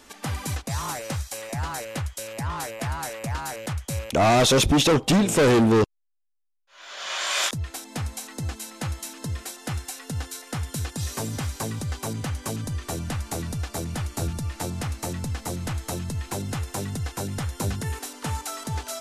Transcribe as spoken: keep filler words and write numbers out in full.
Ah, så spis dog dild for helvede.